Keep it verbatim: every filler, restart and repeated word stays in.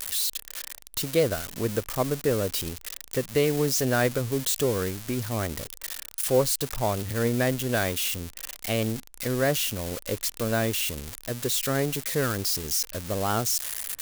together with the probability that there was a neighbourhood story behind it, forced upon her imagination an irrational explanation of the strange occurrences of the last